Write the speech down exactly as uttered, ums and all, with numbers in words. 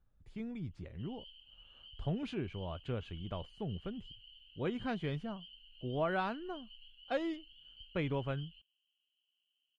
听力减弱。同事说这是一道送分题，我一看选项，果然呢 A 贝多芬